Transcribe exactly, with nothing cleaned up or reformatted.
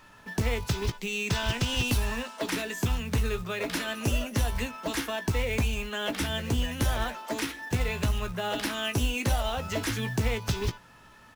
झूठी रानी सुन ओ गल सुन दिल भर जानी जग वफा तेरी नादानी ना को तेरे गम दा हानी राज झूठे झूठ